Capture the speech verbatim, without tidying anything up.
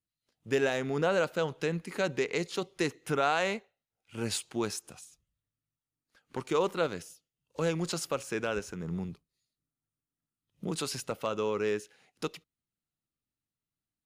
de la emuná, de la fe auténtica, de hecho te trae respuestas. Porque otra vez, hoy hay muchas falsedades en el mundo. Muchos estafadores.